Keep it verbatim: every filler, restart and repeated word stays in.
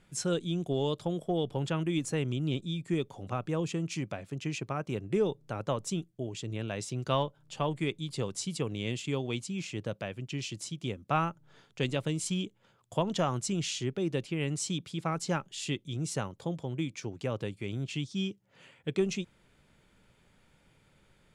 测英国通货膨胀率在明年一月恐怕飙升至 百分之十八点六， 达到近五十年来新高，超越一九七九年石油危机时的 百分之十七点八。 专家分析，狂涨近十倍的天然气批发价是影响通膨率主要的原因之一。而根据